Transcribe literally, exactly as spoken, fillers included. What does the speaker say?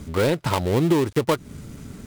सगळें थांबोवन दवरचें पडटा.